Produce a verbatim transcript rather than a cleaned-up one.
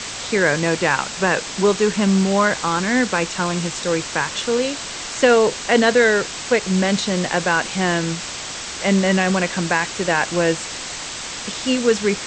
hero, no doubt, but we'll do him more honor by telling his story factually. So another quick mention about him, and then I want to come back to that, was he was